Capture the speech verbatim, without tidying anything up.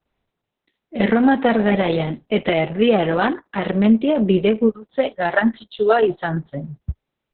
Erromatar garaian eta Erdi Aroan Armentia bidegurutze garrantzitsua izan zen.